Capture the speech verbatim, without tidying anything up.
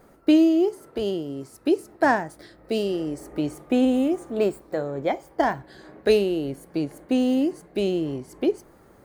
Pis, pis, pispas, pis, pis, pis, listo, ya está. Pis, pis, pis, pis, pis.